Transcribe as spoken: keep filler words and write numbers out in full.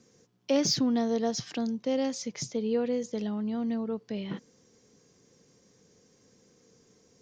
Es una de las fronteras exteriores de la Unión Europea.